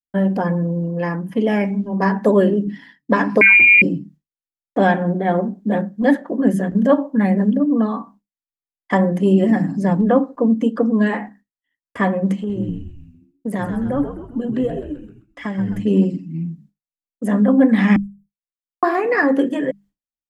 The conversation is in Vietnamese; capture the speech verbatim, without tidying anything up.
Toàn làm freelance, bạn tôi bạn tôi thì toàn đều đợt nhất cũng là giám đốc này giám đốc nọ. Thằng thì hả, giám đốc công ty công nghệ, thằng thì Ừm. giám đốc bưu điện, thằng thì giám đốc ngân hàng. Quái nào tự nhiên lại